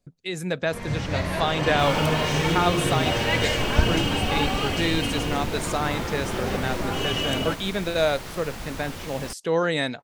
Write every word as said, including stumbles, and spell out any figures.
is in the best position to find out how scientific truth is being produced, is not the scientist or the mathematician or even the sort of conventional historian.